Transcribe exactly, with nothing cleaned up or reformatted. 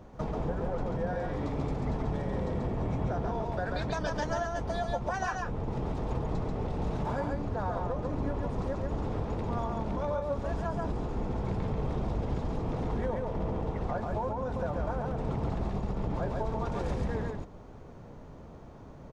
Permítame, canal, estoy ocupada. Ay, cabrón, qué mamá sorpresa. Tío, hay formas de hablar, hay formas de decir.